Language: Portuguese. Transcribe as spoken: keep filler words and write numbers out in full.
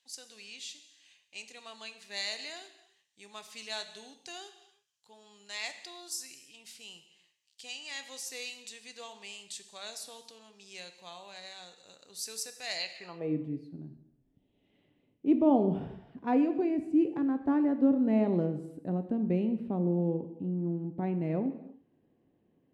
um sanduíche entre uma mãe velha e uma filha adulta com netos, enfim, quem é você individualmente, qual é a sua autonomia, qual é a, a, o seu C P F no meio disso, né? E, bom, aí eu conheci a Natália Dornelas, ela também falou em um painel,